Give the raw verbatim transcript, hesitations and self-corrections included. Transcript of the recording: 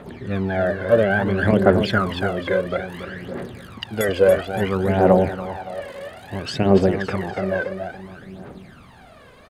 And uh, other, I mean, the helicopter sounds really good, but there's a, there's a rattle. And it sounds like it's coming from that.